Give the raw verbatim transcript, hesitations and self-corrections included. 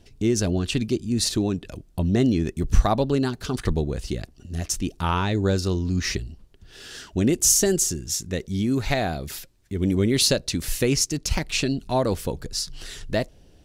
is I want you to get used to a menu that you're probably not comfortable with yet. And that's the eye resolution. When it senses that you have, when, you, when you're set to face detection autofocus, that